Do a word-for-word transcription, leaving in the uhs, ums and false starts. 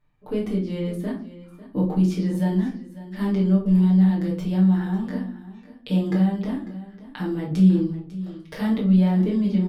okwetegyereza, okwikirizana kandi n'obunywani ahagati y'amahanga, enganda, amadiini kandi buyambe emirimo